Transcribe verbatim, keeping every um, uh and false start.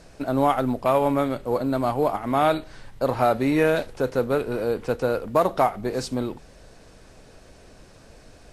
أنواع المقاومة، وإنما هو أعمال إرهابية تتبرقع باسم